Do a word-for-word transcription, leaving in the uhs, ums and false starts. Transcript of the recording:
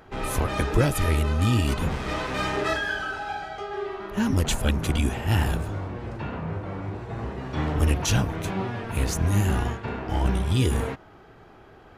for a brother in need. How much fun could you have when a joke is now on you?